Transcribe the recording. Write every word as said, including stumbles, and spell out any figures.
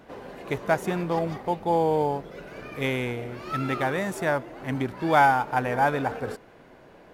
que está siendo un poco eh, en decadencia en virtud a, a la edad de las personas.